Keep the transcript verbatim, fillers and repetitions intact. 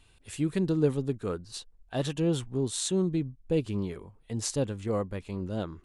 If you can deliver the goods, editors will soon be begging you instead of your begging them.